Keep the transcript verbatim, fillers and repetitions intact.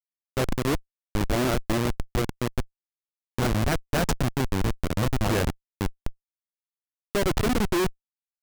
So the kingdom